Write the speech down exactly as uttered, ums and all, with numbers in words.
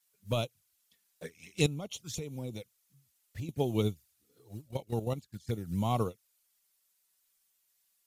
But in much the same way that people with what were once considered moderate